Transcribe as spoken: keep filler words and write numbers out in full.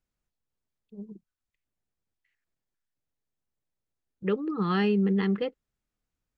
Đúng rồi, mình làm cái